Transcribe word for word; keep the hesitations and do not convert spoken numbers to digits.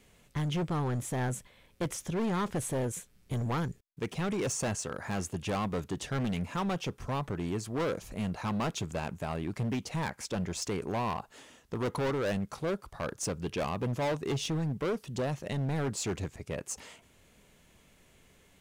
Andrew Bowen says it's three offices in one. The county assessor has the job of determining how much a property is worth and how much of that value can be taxed under state law. The recorder and clerk parts of the job involve issuing birth, death, and marriage certificates